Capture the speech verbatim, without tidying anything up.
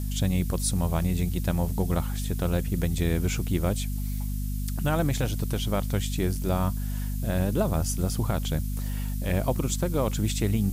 i podsumowanie. Dzięki temu w Google'ach się to lepiej będzie wyszukiwać. No ale myślę, że to też wartość jest dla, dla Was, dla słuchaczy. Oprócz tego oczywiście link